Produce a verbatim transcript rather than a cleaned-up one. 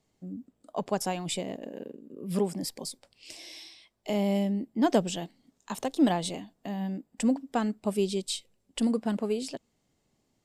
opłacają się w równy sposób. No dobrze, a w takim razie, czy mógłby pan powiedzieć, czy mógłby pan powiedzieć,